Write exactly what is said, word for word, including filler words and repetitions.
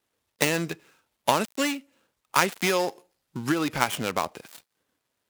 And honestly, I feel really passionate about this.